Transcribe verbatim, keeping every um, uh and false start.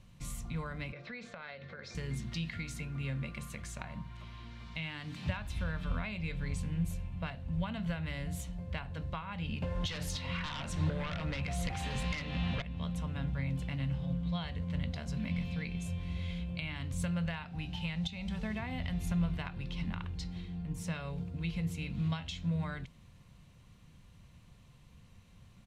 your omega three side versus decreasing the omega six side. And that's for a variety of reasons, but one of them is that the body just has more omega sixes in red blood cell membranes and in whole blood than it does omega threes. And some of that we can change with our diet, and some of that we cannot. And so we can see much more